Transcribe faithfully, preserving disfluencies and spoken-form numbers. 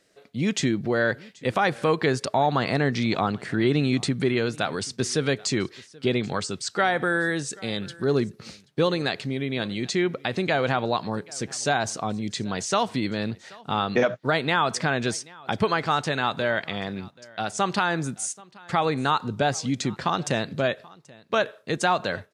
YouTube, where if I focused all my energy on creating YouTube videos that were specific to getting more subscribers and really building that community on YouTube, I think I would have a lot more success on YouTube myself even. Um, yep. Right now, it's kind of just, I put my content out there, and uh, sometimes it's probably not the best YouTube content, but but it's out there.